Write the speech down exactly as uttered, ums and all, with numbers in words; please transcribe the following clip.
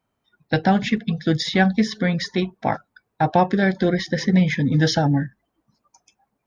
The township includes Yankee Springs State Park, a popular tourist destination in the summer.